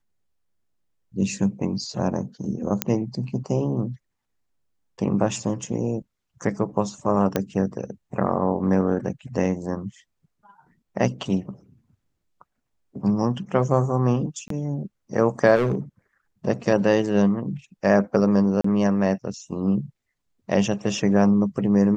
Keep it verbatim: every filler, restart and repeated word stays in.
Deixa eu pensar aqui. Eu acredito que tem, tem bastante. O que é que eu posso falar daqui para o meu eu daqui a dez anos? É que, muito provavelmente, eu quero, daqui a dez anos, é pelo menos a minha meta, assim, é já ter chegado no primeiro